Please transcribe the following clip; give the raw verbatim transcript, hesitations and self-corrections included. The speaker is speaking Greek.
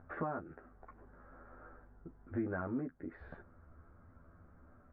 Φαν. Δυναμίτης.